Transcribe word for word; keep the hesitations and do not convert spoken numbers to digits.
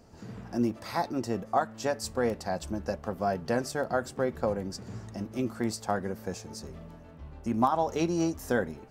and the patented ArcJet spray attachment that provide denser arc spray coatings and increased target efficiency. The Model eighty-eight thirty